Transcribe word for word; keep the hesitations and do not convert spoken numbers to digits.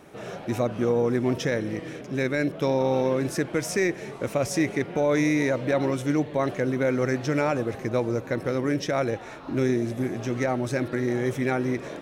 di Fabio Limoncelli. L'evento in sé per sé fa sì che poi abbiamo lo sviluppo anche a livello regionale, perché dopo del campionato provinciale noi giochiamo sempre le finali